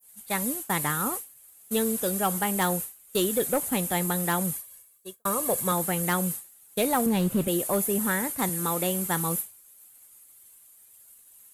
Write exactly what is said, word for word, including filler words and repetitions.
trắng và đỏ. Nhưng tượng rồng ban đầu chỉ được đúc hoàn toàn bằng đồng, chỉ có một màu vàng đồng, để lâu ngày thì bị oxy hóa thành màu đen và màu